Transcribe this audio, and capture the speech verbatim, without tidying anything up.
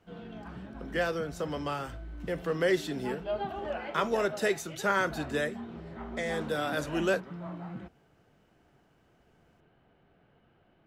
I'm gathering some of my information here. I'm going to take some time today, and uh, as we let